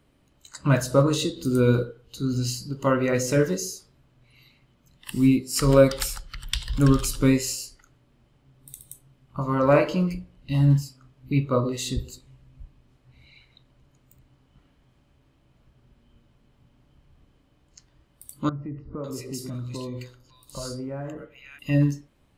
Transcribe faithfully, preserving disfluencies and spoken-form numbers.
Let's publish it to the to the, the Power B I service. We select the workspace of our liking and we publish it. Once it's published, we can close Power B I and